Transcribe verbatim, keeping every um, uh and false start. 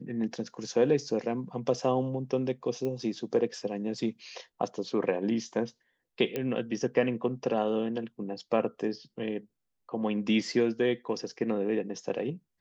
en el transcurso de la historia han, han pasado un montón de cosas así súper extrañas y hasta surrealistas, que no has visto que han encontrado en algunas partes eh, como indicios de cosas que no deberían estar ahí.